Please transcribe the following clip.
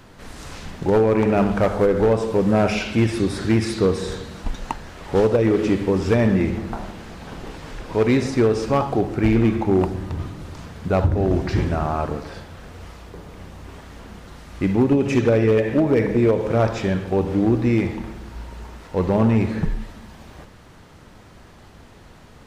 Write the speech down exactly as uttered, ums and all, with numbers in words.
Govori nam kako je Gospod naš Isus Hristos, hodajući po zemlji, koristio svaku priliku da pouči narod. I budući da je uvek bio praćen od ljudi, od onih